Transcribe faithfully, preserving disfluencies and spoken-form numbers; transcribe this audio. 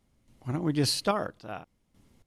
Why don't we just start? Uh,